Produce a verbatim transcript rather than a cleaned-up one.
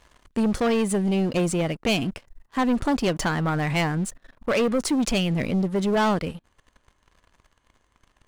The employees of the New Asiatic Bank, having plenty of time on their hands, were able to retain their individuality.